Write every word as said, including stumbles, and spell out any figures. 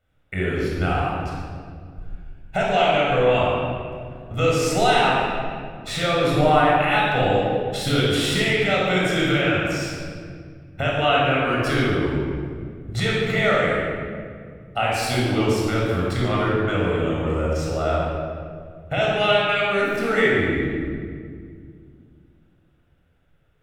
is not. Headline number one. The slap shows why Apple should shake up its events. Headline number two. Jim Carrey. I sued Will Smith for two hundred million dollars over that slap. Headline number three.